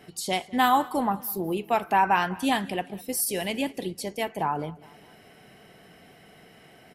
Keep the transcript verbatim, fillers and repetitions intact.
Naoko Matsui porta avanti anche la professione di attrice teatrale.